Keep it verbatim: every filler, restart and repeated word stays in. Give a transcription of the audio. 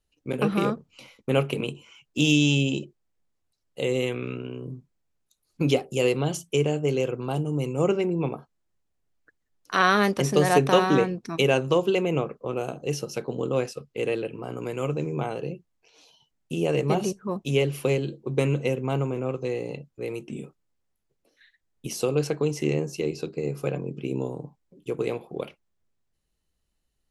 menor que yo, Ajá. menor que mí. Y em, ya, y además era del hermano menor de mi mamá. Ah, entonces no era Entonces doble, tanto. era doble menor, ahora eso, se acumuló eso. Era el hermano menor de mi madre y El además, hijo. y él fue el ben- hermano menor de, de mi tío. Y solo esa coincidencia hizo que fuera mi primo, yo podíamos jugar.